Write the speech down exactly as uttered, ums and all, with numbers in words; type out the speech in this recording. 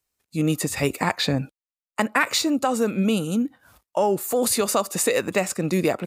you need to take action. And action doesn't mean, oh, force yourself to sit at the desk and do the application.